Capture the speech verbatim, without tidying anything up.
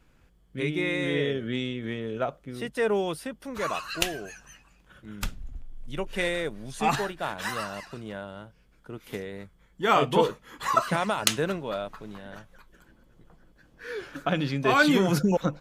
되게 we will rock you. 실제로 슬픈 게 맞고 음, 이렇게 웃을 아. 거리가 아니야 포니야. 그렇게 야 너 그렇게 하면 안 되는 거야 포니야. 아니 근데 아니, 지금 웃은 거